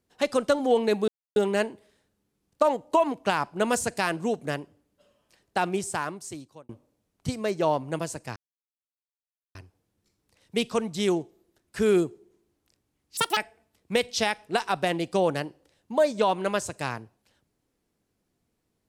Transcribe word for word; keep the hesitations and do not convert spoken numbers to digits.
ให้คนทั้งมวลในเมืองนั้นต้องก้มกราบนมัสการรูปนั้นแต่มี สามสี่ คนที่ไม่ยอมนมัสการมีคนยิวคือชัดเมชแชกและอเบเนโกนั้นไม่ยอมนมัสการ